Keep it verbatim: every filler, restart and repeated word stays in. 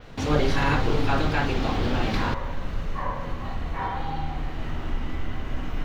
สวัสดีครับคุณลูกค้าต้องการติดต่อเรื่องอะไรครับ